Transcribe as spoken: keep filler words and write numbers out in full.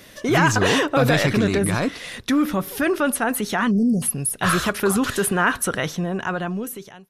Ja, wieso? Bei welcher Gelegenheit? Du, vor fünfundzwanzig Jahren mindestens. Also ich habe versucht, das nachzurechnen, aber da muss ich an...